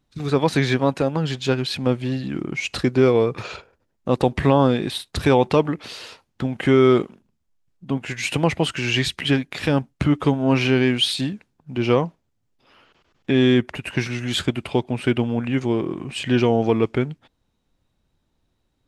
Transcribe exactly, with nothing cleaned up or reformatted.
Ce qu'il faut savoir, c'est que j'ai vingt et un ans, que j'ai déjà réussi ma vie. Euh, je suis trader euh, à temps plein et c'est très rentable. Donc, euh, donc justement, je pense que j'expliquerai un peu comment j'ai réussi, déjà. Et peut-être que je glisserai deux, trois conseils dans mon livre, euh, si les gens en valent la peine.